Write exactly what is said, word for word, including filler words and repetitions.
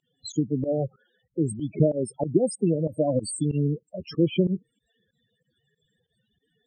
Super Bowl is because I guess the N F L has seen attrition